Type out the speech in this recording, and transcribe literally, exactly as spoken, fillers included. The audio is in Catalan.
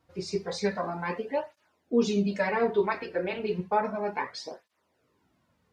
participació telemàtica us indicarà automàticament l'import de la taxa.